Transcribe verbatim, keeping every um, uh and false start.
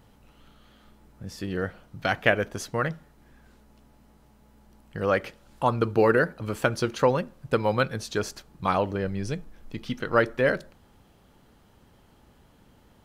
I see you're back at it this morning. You're like on the border of offensive trolling. At the moment, it's just mildly amusing. If you keep it right there,